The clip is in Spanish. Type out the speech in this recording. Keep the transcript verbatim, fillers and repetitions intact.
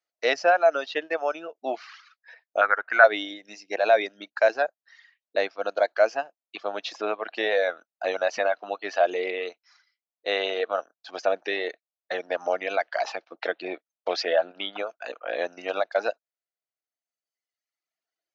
Esa, La noche del demonio, uf, me acuerdo que la vi, ni siquiera la vi en mi casa, la vi fue en otra casa y fue muy chistoso porque hay una escena como que sale, eh, bueno, supuestamente hay un demonio en la casa, pues creo que posee al niño, hay hay un niño en la casa.